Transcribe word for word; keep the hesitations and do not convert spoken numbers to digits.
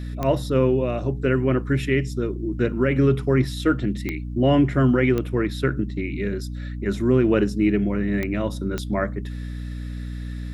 Also, uh, hope that everyone appreciates that that regulatory certainty, long-term regulatory certainty, is is really what is needed more than anything else in this market